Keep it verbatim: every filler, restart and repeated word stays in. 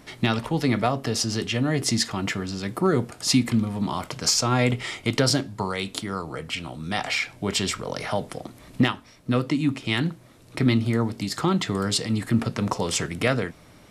Now the cool thing about this is it generates these contours as a group so you can move them off to the side. It doesn't break your original mesh, which is really helpful. Now, note that you can come in here with these contours and you can put them closer together.